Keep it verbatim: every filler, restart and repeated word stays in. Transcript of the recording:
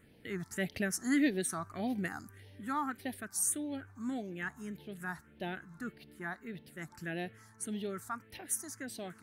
utvecklas i huvudsak av män. Jag har träffat så många introverta, duktiga utvecklare som gör fantastiska saker